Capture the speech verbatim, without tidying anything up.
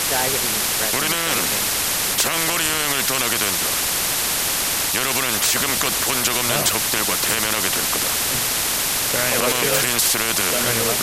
우리는 장거리 여행을 떠나게 된다. 여러분은 지금껏 본 적 없는 적들과 대면하게 될 거다. 아마 프린스 레드,